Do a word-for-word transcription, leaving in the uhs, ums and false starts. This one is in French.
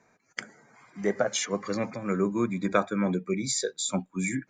Des patchs représentant le logo du département de police sont cousus